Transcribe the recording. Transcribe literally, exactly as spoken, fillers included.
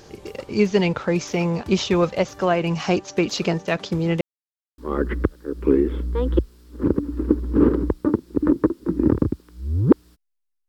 is an increasing issue of escalating hate speech against our community. Marge Becker, please. Thank you.